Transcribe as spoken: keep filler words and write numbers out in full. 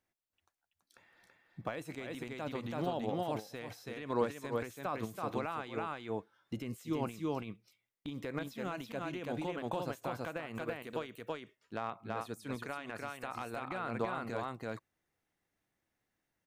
Un paese che, un paese è, diventato che è diventato di nuovo, di nuovo forse, forse vedremo, è sempre stato un focolaio di tensioni, tensioni internazionali, capiremo, capiremo come, cosa sta cosa accadendo, accadendo, perché poi, perché poi la, la, la situazione ucraina si sta allargando, allargando anche, anche